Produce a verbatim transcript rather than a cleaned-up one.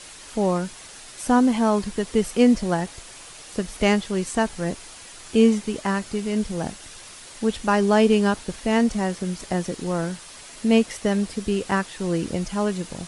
For some held that this intellect, substantially separate, is the active intellect, which by lighting up the phantasms, as it were, makes them to be actually intelligible.